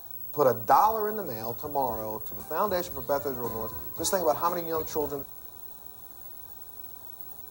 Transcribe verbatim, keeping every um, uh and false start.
Put a dollar in the mail tomorrow to the Foundation for Beth Israel North. Just think about how many young children